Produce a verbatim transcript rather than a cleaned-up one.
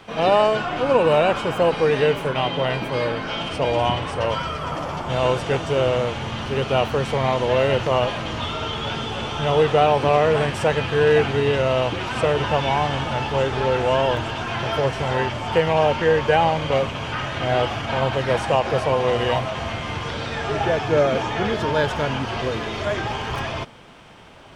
Uh, a little bit. I actually felt pretty good for not playing for so long. So, you know, it was good to, to get that first one out of the way. I thought, you know, we battled hard. I think second period we uh, started to come on and, and played really well. And unfortunately, we came out of that period down, but uh, I don't think that stopped us all the way to the end. Got, uh, when was the last time you played?